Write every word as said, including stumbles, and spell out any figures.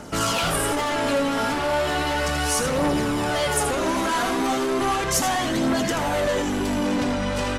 So let's go round one more time, my darling.